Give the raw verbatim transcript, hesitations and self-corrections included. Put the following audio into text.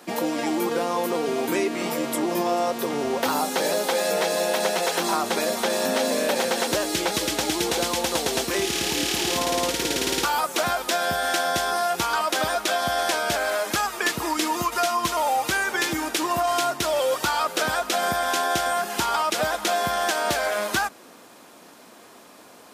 Cool you down, oh, maybe you too hot, oh. Afẹ́fẹ́, afẹ́fẹ́, let me cool you down, oh, maybe you too hot, oh. Afẹ́fẹ́, afẹ́fẹ́, let me cool you down, oh, maybe you too hot, oh. Afẹ́fẹ́, afẹ́fẹ́.